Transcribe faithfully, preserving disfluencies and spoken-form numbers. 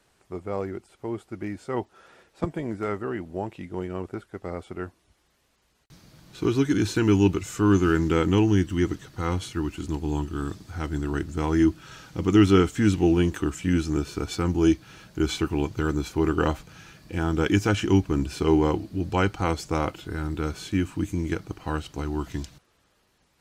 the value it's supposed to be. So something's uh, very wonky going on with this capacitor. So I was looking at the assembly a little bit further, and uh, not only do we have a capacitor which is no longer having the right value, uh, but there's a fusible link or fuse in this assembly. It is circled up there in this photograph, and uh, it's actually opened. So uh, we'll bypass that and uh, see if we can get the power supply working.